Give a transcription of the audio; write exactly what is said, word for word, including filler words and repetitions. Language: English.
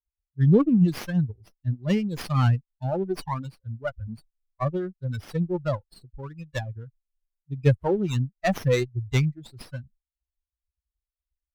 Removing his sandals and laying aside all of his harness and weapons other than a single belt supporting a dagger, the Gatholian essayed the dangerous ascent.